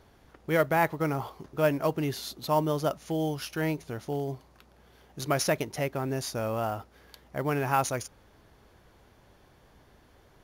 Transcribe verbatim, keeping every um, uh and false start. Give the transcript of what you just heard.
We are back. We're going to go ahead and open these sawmills up full strength or full. This is my second take on this, so uh, everyone in the house likes